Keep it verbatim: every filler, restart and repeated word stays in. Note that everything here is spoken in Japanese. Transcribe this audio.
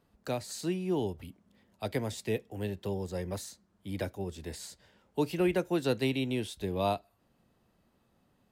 が水曜日、明けましておめでとうございます。飯田浩司です。沖の飯田浩司ザデイリーニュースでは